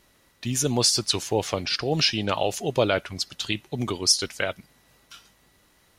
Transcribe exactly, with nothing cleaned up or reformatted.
Diese musste zuvor von Stromschiene auf Oberleitungsbetrieb umgerüstet werden.